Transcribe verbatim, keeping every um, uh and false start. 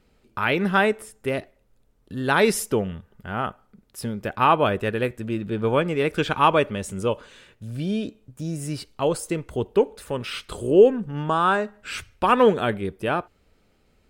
Einheit der Leistung, ja, der Arbeit, ja, der, wir, wir wollen ja die elektrische Arbeit messen, so, wie die sich aus dem Produkt von Strom mal Spannung ergibt, ja.